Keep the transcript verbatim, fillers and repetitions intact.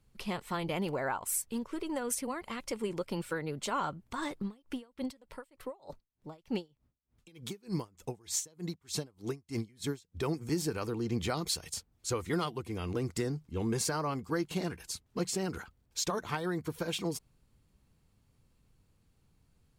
can't find anywhere else, including those who aren't actively looking for a new job, but might be open to the perfect role, like me. In a given month, over seventy percent of LinkedIn users don't visit other leading job sites. So if you're not looking on LinkedIn, you'll miss out on great candidates, like Sandra. Start hiring professionals.